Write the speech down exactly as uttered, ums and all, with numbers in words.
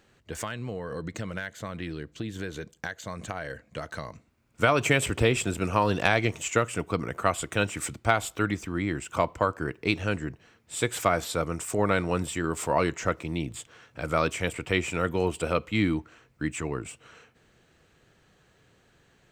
To find more or become an Axon dealer, please visit axon tire dot com. Valley Transportation has been hauling ag and construction equipment across the country for the past thirty-three years. Call Parker at eight hundred, six five seven, four nine one zero for all your trucking needs. At Valley Transportation, our goal is to help you reach yours.